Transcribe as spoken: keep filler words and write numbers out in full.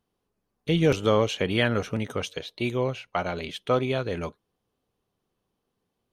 Ellos dos serían los únicos testigos para la historia de lo